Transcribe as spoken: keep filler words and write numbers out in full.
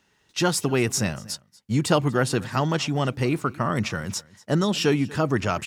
Just the way it sounds. You tell Progressive how much you want to pay for car insurance, and they'll show you coverage options